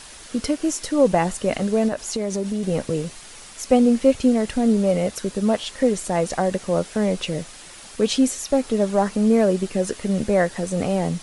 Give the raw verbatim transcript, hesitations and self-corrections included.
He took his tool basket and went upstairs obediently, spending fifteen or twenty minutes with the much criticized article of furniture, which he suspected of rocking merely because it couldn't bear Cousin Anne.